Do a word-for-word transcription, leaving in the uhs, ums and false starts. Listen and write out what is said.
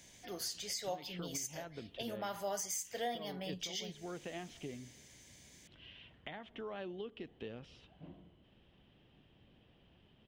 disse o alquimista, em uma voz estranhamente gentil. After I look at this,